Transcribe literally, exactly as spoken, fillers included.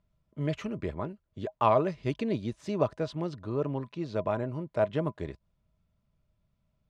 مےٚ چھنہٕ بیہان یہ آلہٕ ہیٚکہ نہٕ ییٖتسٕے وقتس منٛز غٲر ملکی زبانن ہنٛد ترجمہٕ کٔرتھ۔